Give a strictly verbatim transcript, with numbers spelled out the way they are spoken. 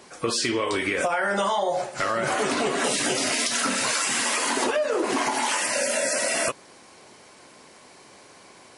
Let's see what we get. Fire in the hole. All right. Woo!